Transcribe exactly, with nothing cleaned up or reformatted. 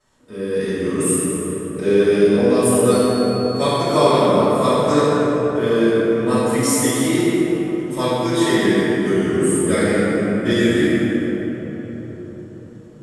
e, ediyoruz. E, ondan sonra farklı kavramlar, farklı e, Matrix'teki farklı şeyleri görüyoruz. Yani belirli